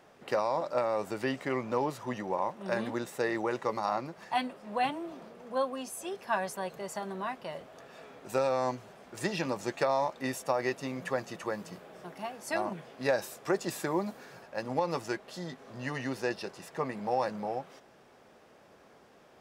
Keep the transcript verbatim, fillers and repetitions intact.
car, uh, the vehicle knows who you are mm-hmm. and will say, welcome, Anne. And when will we see cars like this on the market? The vision of the car is targeting twenty twenty. Okay, soon. Uh, yes, pretty soon. And one of the key new usage that is coming more and more